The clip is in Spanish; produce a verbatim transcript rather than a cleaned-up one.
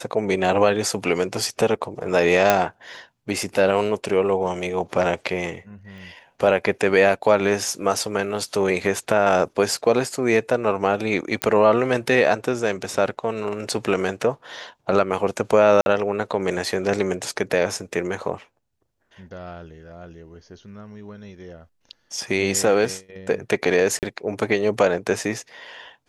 a combinar varios suplementos, sí te recomendaría visitar a un nutriólogo, amigo, para que, Ujú. para que te vea cuál es más o menos tu ingesta, pues cuál es tu dieta normal y, y probablemente antes de empezar con un suplemento, a lo mejor te pueda dar alguna combinación de alimentos que te haga sentir mejor. Dale, dale, pues es una muy buena idea. Sí, sabes, te, Eh, te quería decir un pequeño paréntesis.